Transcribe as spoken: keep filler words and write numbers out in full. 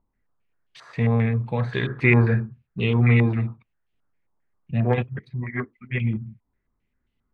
Sim, com certeza. Eu mesmo. Um bom dia para mim.